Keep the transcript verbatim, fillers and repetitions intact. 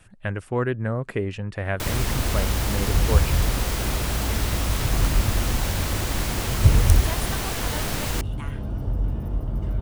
and afforded no occasion to have any complaint made of Fortune.